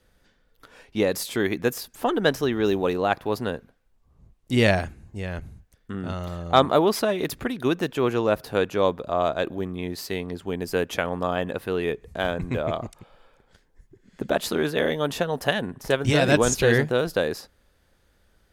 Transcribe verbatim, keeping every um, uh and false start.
Yeah, it's true. That's fundamentally really what he lacked, wasn't it? Yeah, yeah. Mm. Um, um, I will say it's pretty good that Georgia left her job uh, at Win News, seeing as Win is a Channel nine affiliate, and uh, The Bachelor is airing on Channel ten, seven thirty, yeah, Wednesdays true. and Thursdays.